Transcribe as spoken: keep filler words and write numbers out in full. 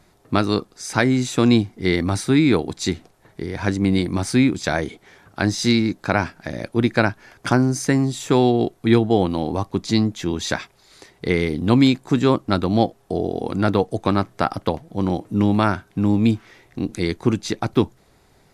まず最初に、えー、麻酔を打ち、えー、初めに麻酔打ち合い、安心から、えー、売りから感染症予防のワクチン注射、えー、飲み駆除などもなど行った後、この沼、ぬみ、えー、くるちあと、